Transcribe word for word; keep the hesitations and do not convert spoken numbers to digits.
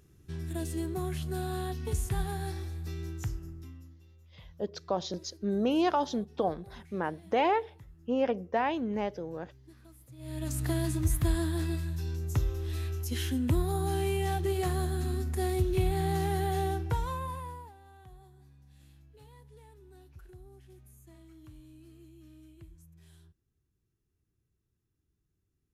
Разве можно описать? Het kost het meer als een ton, maar daar heer ik die net over. Рассказом стать тишиной объято небо, медленно кружится лист.